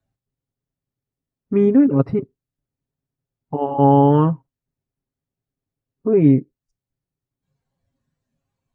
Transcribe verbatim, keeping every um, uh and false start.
มีด้วยเหรอที่อ๋อเฮ้ย